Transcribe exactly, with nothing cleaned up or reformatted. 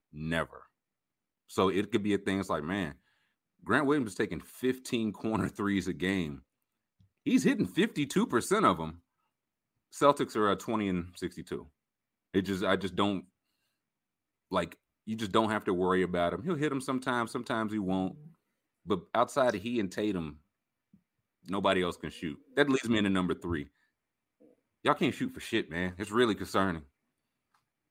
Never. So it could be a thing. It's like, man, Grant Williams is taking fifteen corner threes a game. He's hitting fifty-two percent of them. Celtics are at twenty and sixty-two. It just, I just don't like, you just don't have to worry about him. He'll hit him sometimes. Sometimes he won't. But outside of he and Tatum, nobody else can shoot. That leads me into number three. Y'all can't shoot for shit, man. It's really concerning.